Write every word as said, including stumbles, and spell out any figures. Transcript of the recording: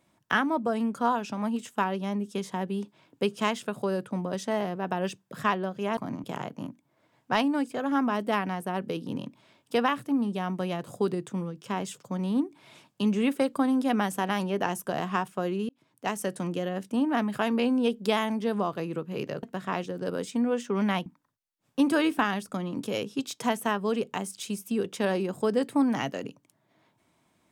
اما با این کار شما هیچ فرآیندی که شبیه به کشف خودتون باشه و براش خلاقیت کنین کردین. و این نکته رو هم باید در نظر بگیرین که وقتی میگم باید خودتون رو کشف کنین، اینجوری فکر کنین که مثلا یه دستگاه حفاری دستتون گرفتین و میخواین برین یک گنج واقعی رو پیدا به خرج داده باشین رو شروع نکنین. اینطوری فرض کنین که هیچ تصوری از چیستی و چرایی خودتون ندارین.